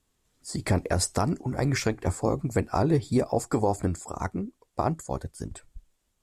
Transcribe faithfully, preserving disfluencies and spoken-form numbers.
Sie kann erst dann uneingeschränkt erfolgen, wenn alle hier aufgeworfenen Fragen beantwortet sind.